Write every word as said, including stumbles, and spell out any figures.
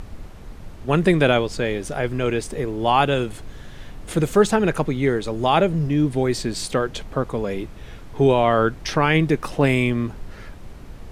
One thing that I will say is I've noticed a lot of, for the first time in a couple years, a lot of new voices start to percolate who are trying to claim